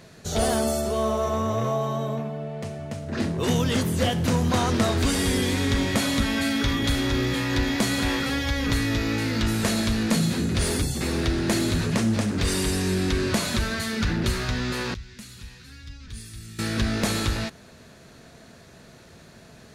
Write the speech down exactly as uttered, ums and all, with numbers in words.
Улицы Тумановых,